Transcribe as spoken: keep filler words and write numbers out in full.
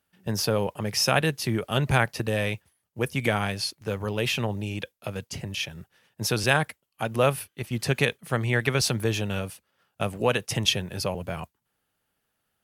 And so I'm excited to unpack today with you guys the relational need of attention. And so, Zach, I'd love if you took it from here, give us some vision of, of what attention is all about.